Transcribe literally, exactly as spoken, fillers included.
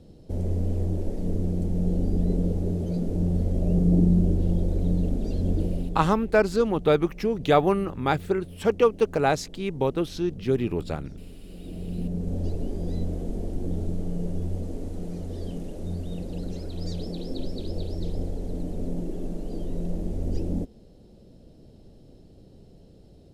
اہم طرزٕ مُطٲبِق چھُ گٮ۪وُن محفِل ژھۄٹٮ۪و تہٕ کلاسیکی بٲتَو سۭتۍ جٲری روزان۔